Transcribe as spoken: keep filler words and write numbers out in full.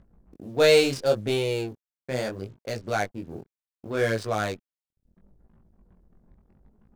ways of being family as black people, where it's like